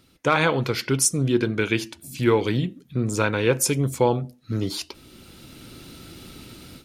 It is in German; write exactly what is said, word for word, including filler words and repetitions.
Daher unterstützen wir den Bericht Fiori in seiner jetzigen Form nicht.